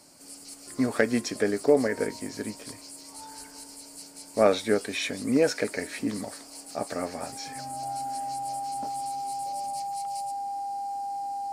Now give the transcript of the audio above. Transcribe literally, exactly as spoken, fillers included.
Не уходите далеко, мои дорогие зрители. Вас ждет еще несколько фильмов о Провансе.